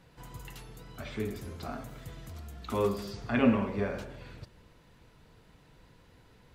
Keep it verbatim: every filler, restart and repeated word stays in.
I feel it's the time. Because, I don't know, yeah.